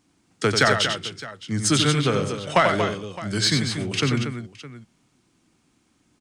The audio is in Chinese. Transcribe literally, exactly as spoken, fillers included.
的价值，你自身的快乐、你的幸福，甚至